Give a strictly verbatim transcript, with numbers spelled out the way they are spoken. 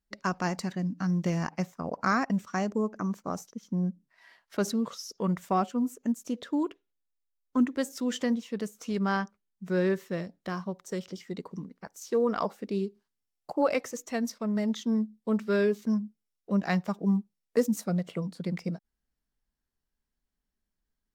Mitarbeiterin an der F V A in Freiburg am Forstlichen Versuchs- und Forschungsinstitut. Und du bist zuständig für das Thema Wölfe, da hauptsächlich für die Kommunikation, auch für die Koexistenz von Menschen und Wölfen und einfach um Wissensvermittlung zu dem Thema.